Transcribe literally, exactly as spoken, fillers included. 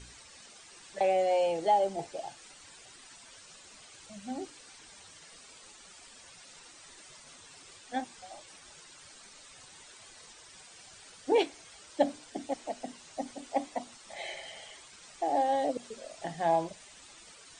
La de, la de búsqueda. Uh-huh. Uh-huh. Ay, ajá.